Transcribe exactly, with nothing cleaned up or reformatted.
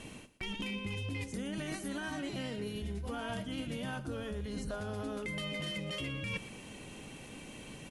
Sili silali Eli kwa ajili yako Elisa.